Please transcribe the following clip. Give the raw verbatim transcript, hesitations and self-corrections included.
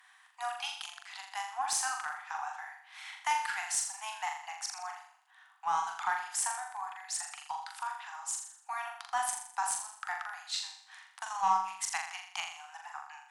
No deacon could have been more sober, however, than Chris when they met next morning, while the party of summer boarders at the old farmhouse were in a pleasant bustle of preparation for the long-expected day on the mountain.